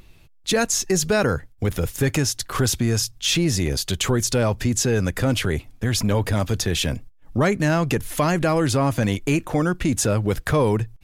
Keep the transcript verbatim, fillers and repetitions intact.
Jets is better. With the thickest, crispiest, cheesiest Detroit-style pizza in the country, there's no competition. Right now, get five dollars off any eight-corner pizza with code